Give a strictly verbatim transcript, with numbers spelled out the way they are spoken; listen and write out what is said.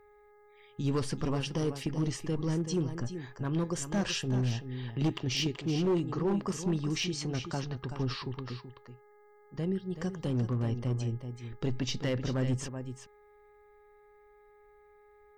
Его сопровождает фигуристая блондинка, намного старше меня, липнущая к нему и громко смеющаяся над каждой тупой шуткой. Дамир никогда не бывает один, предпочитая проводить